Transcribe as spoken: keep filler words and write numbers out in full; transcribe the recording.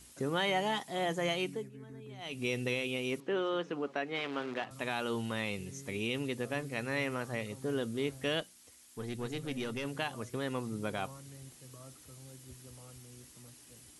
Cuma ya Kak, eh, saya itu gimana ya, genrenya itu sebutannya emang nggak terlalu mainstream gitu kan, karena emang saya itu lebih ke musik-musik video game Kak, meskipun emang beberapa